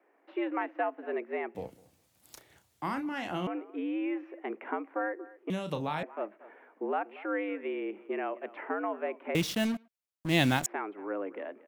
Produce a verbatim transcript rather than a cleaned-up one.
Let's use myself as an example. On my own ease and comfort, you know, the life of luxury, the, you know, eternal vacation, man, that sounds really good.